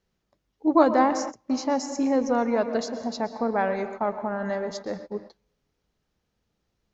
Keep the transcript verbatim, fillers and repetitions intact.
او با دست بیش از سی هزار یادداشت تشکر برای کارکنان نوشته بود.